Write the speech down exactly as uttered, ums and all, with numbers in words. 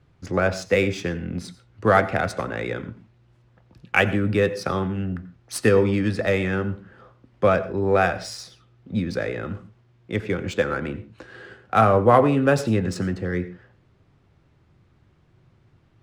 less stations broadcast on A M. I do get some still use A M, but less use A M, if you understand what I mean. Uh, while we investigate the cemetery,